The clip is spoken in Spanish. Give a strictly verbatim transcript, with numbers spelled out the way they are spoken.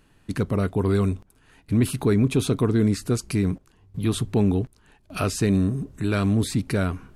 para acordeón. En México hay muchos acordeonistas que, yo supongo, hacen la música